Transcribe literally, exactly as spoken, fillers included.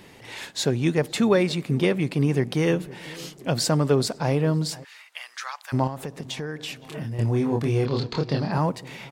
So you have two ways you can give. You can either give of some of those items and drop them off at the church, and then we will be able to put them out.